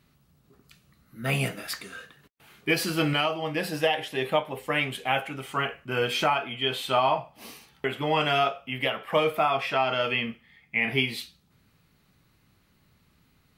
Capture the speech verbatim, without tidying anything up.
Man, that's good. This is another one. This is actually a couple of frames after the front, the shot you just saw. There's going up. You've got a profile shot of him, and he's